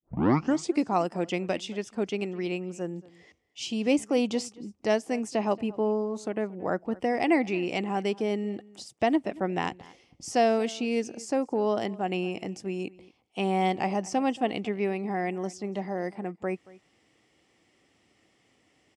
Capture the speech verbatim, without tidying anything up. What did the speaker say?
I guess you could call it coaching, but she does coaching and readings, and she basically just does things to help people sort of work with their energy and how they can just benefit from that. So she's so cool and funny and sweet, and I had so much fun interviewing her and listening to her kind of break